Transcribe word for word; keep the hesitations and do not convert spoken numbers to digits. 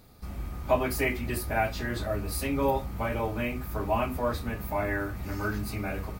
Public safety dispatchers are the single vital link for law enforcement, fire, and emergency medical